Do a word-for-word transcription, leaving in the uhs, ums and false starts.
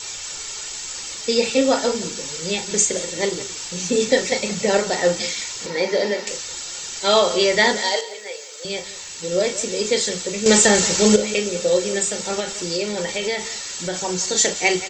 هي حلوة قوي يعني، هي بس بقت غالية هي بقت ضربة قوي. انا عايزة اقول لك اه هي دهب اقل منها يعني. هي دلوقتي بقيتي عشان تروحي مثلا في فندق حلو تقعدي مثلا اربع ايام ولا حاجة ب خمستاشر الف.